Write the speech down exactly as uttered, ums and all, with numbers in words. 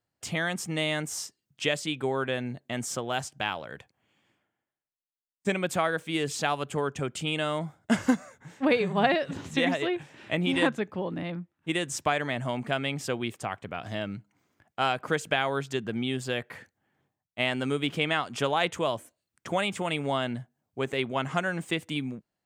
Terrence Nance, Jesse Gordon, and Celeste Ballard. Cinematography is Salvatore Totino. Wait, what? Seriously? Yeah, and he did, that's a cool name. He did Spider-Man Homecoming, so we've talked about him. Uh, Chris Bowers did the music, and the movie came out July twelfth, twenty twenty-one, with a one hundred fifty